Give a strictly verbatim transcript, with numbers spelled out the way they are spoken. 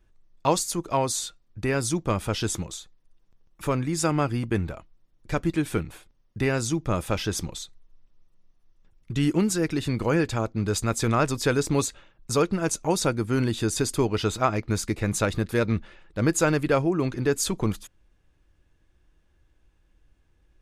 Auszug aus Der Superfaschismus von Lisa Marie Binder. Kapitel fünf. Der Superfaschismus. Die unsäglichen Gräueltaten des Nationalsozialismus sollten als außergewöhnliches historisches Ereignis gekennzeichnet werden, damit seine Wiederholung in der Zukunft